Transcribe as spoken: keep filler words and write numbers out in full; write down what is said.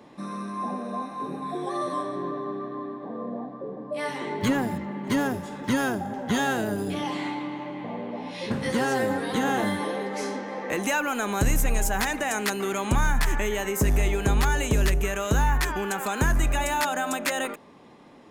Yeah, yeah, yeah, yeah, yeah. Yeah, yeah. El diablo nada más dicen, esa gente andan duro más. Ella dice que hay una mala y yo le quiero dar. Una fanática y ahora me quiere